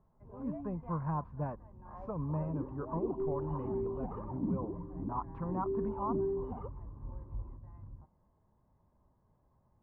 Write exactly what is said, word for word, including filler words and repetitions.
You think perhaps that some man of your own party may be elected who will not turn out to be honest?